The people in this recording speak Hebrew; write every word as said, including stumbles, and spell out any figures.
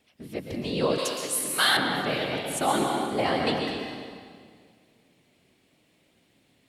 ופניות בזמן ורצון להעניק.